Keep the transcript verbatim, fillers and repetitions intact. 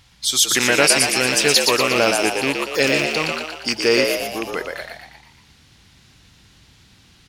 Sus primeras influencias fueron las de Duke Ellington y Dave Brubeck.